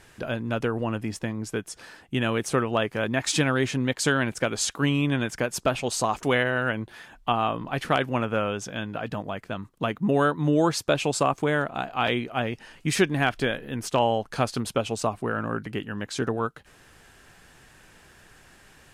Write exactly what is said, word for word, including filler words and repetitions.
Another one of these things that's, you know, it's sort of like a next generation mixer, and it's got a screen and it's got special software. And um, I tried one of those and I don't like them. Like more more special software. I, I, I you shouldn't have to install custom special software in order to get your mixer to work.